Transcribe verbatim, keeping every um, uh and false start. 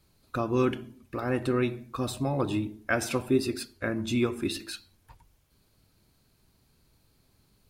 Covered planetary cosmology, astrophysics and geophysics.